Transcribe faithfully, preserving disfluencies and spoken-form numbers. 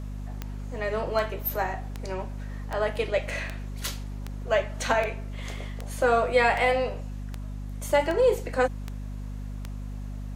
and I don't like it flat, you know. I like it like like tight. So yeah, and secondly it's because